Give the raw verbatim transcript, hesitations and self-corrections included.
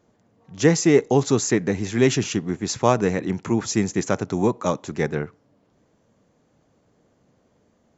Jesse also said that his relationship with his father had improved since they started to work out together.